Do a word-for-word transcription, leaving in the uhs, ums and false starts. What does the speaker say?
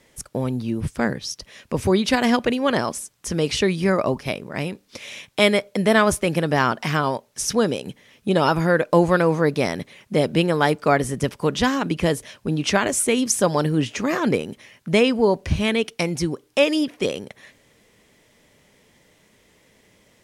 on you first before you try to help anyone else to make sure you're okay, right? And, and then I was thinking about how swimming, you know, I've heard over and over again that being a lifeguard is a difficult job because when you try to save someone who's drowning, they will panic and do anything